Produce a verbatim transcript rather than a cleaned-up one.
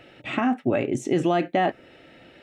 pathways is like that